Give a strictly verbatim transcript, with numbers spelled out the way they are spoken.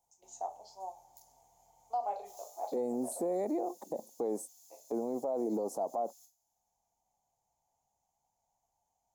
Quizá, pues no. No, me rindo. Me rindo ¿En me serio? Rindo. Pues es muy fácil, los zapatos.